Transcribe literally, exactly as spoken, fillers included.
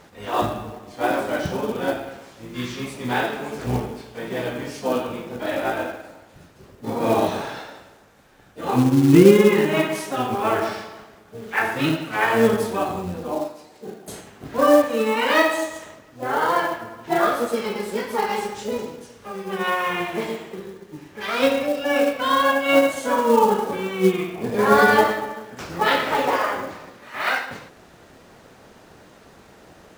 Ja, das war ja vorher schon, oder? Die schießt die Meinung und bei der Misswahl nicht dabei war. Oh. Ja, wie letzter Marsch. Ein und zweihundertacht. Und jetzt? Ja, glauben Sie, wenn das jetzt aber so geschwind? Nein, eigentlich gar nicht so viel. Ja,